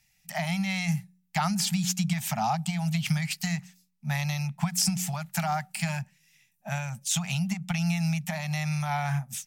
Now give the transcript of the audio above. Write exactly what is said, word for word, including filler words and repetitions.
eine ganz wichtige Frage und ich möchte meinen kurzen Vortrag äh, zu Ende bringen mit einem äh,